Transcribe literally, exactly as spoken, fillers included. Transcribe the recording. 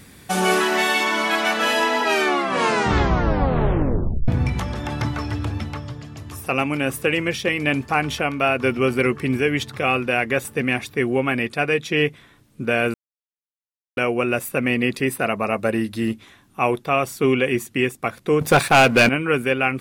سلامونه ستړي مشئ. نن پنځشنبه د دوه زره پنځه ویشت کال د اگست میاشتې اوومه نیټه ده چې د ولسمې نیټې سره برابرېږي او تاسو له اس پی اس پښتو څخه د نن ورځې لاند